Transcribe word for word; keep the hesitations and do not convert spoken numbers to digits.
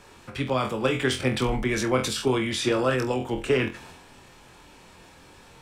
People have the Lakers pinned to them because he went to school at U C L A, a local kid.